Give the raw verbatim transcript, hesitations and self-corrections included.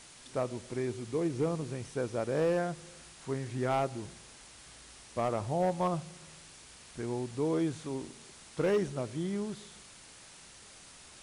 estado preso dois anos em Cesareia, foi enviado para Roma, pegou dois ou três navios,